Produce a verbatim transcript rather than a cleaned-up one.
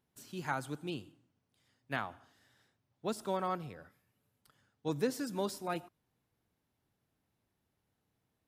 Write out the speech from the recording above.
he has with me. Now, what's going on here? Well, this is most likely